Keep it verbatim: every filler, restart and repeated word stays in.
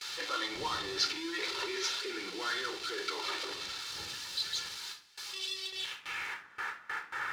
Lenguaje escribe es el lenguaje objeto.